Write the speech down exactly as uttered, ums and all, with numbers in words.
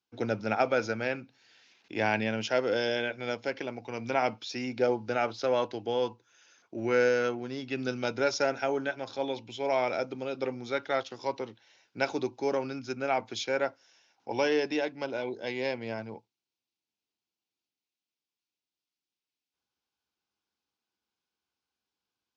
كنا بنلعبها زمان. يعني انا مش عارف، آه، احنا أنا فاكر لما كنا بنلعب سيجا وبنلعب السبع طوبات و... ونيجي من المدرسة نحاول ان احنا نخلص بسرعة على قد ما نقدر المذاكرة عشان خاطر ناخد الكورة وننزل نلعب في الشارع. والله هي دي اجمل أو- ايام يعني.